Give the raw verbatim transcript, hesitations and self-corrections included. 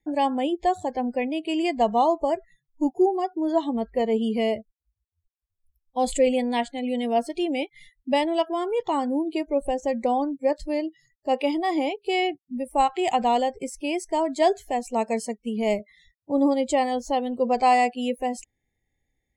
पंद्रह मई तक खत्म करने के लिए दबाव पर हुकूमत मुज़ाहमत कर रही है। ऑस्ट्रेलियन नेशनल यूनिवर्सिटी में बैनुल-अक़वामी कानून के प्रोफेसर डॉन ब्रेथवेल का कहना है कि विफाकी अदालत इस केस का जल्द फैसला कर सकती है। उन्होंने चैनल सेवन को बताया कि ये फैसला